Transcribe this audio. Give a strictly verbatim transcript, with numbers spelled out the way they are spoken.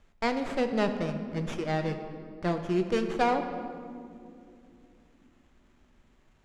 Annie said nothing, and she added, "Don't you think so?"